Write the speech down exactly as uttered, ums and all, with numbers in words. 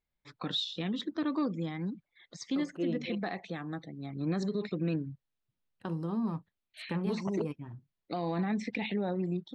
بفكرش يعني، مش للدرجات دي يعني. بس في ناس كتير اوكي. بتحب اكلي عامه، يعني الناس بتطلب مني. الله، بتعمليها بصي، حامية يعني؟ اه انا عندي فكره حلوه قوي